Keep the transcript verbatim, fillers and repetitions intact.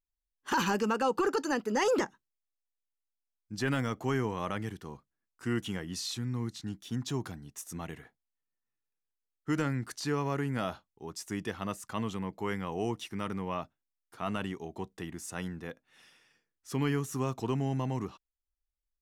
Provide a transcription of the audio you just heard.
母熊が怒ることなんてないんだ。ジェナが声を荒げると空気が一瞬のうちに緊張感に包まれる。普段口は悪いが落ち着いて話す彼女の声が大きくなるのはかなり怒っているサインで、その様子は子供を守る